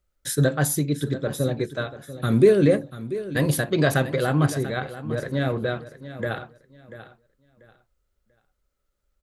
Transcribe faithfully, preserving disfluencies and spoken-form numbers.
sedang asik gitu kita misalnya kita ambil dia nangis tapi nggak sampai lama sih kak, biarnya udah udah